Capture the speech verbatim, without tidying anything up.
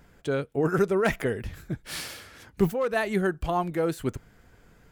to order the record. Before that, you heard Palm Ghost with